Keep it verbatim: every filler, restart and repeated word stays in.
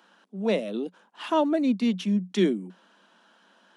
Well, how many did you do?